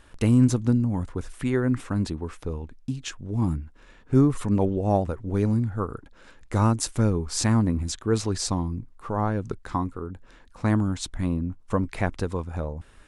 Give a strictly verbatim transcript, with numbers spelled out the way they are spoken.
Danes of the north with fear and frenzy were filled, each one who from the wall that wailing heard, God's foe sounding his grisly song, cry of the conquered, clamorous pain from captive of hell.